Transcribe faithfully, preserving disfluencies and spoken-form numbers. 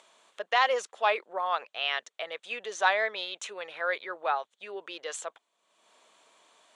But that is quite wrong, aunt, and if you desire me to inherit your wealth, you will be disappointed.